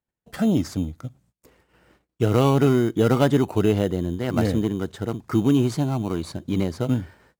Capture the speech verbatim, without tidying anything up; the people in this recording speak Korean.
편이 있습니까? 여러를 여러 가지를 고려해야 되는데 네. 말씀드린 것처럼 그분이 희생함으로 인해서 음.